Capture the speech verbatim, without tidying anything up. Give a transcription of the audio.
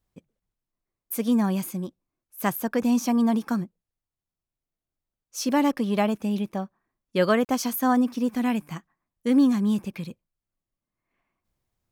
次のお休み、早速電車に乗り込む。しばらく揺られていると、汚れた車窓に切り取られた海が見えてくる。